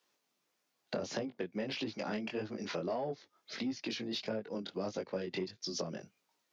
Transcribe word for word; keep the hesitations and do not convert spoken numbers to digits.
Das hängt mit menschlichen Eingriffen in Verlauf, Fließgeschwindigkeit und Wasserqualität zusammen.